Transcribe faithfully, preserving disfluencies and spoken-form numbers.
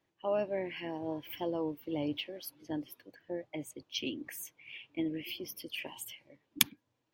However, her fellow villagers misunderstood her as a jinx and refused to trust her.